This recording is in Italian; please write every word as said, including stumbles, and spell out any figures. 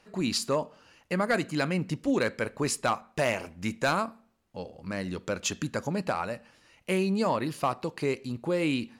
acquisto e magari ti lamenti pure per questa perdita, o meglio percepita come tale, e ignori il fatto che in quei